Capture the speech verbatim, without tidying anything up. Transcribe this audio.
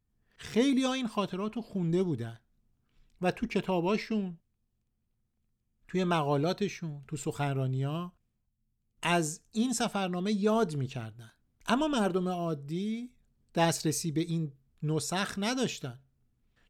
خیلی ها این خاطرات رو خونده بودن و تو کتاباشون، توی مقالاتشون، تو سخنرانی ها از این سفرنامه یاد میکردن. اما مردم عادی دسترسی به این نسخ نداشتن،